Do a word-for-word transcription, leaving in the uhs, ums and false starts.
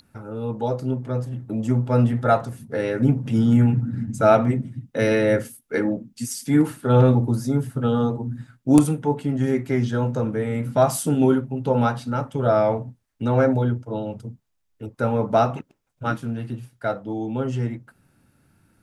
Ah, eu boto no pranto de um pano de prato é, limpinho, sabe? É, eu desfio o frango, cozinho o frango, uso um pouquinho de requeijão também, faço um molho com tomate natural, não é molho pronto. Então eu bato o tomate no liquidificador, manjericão.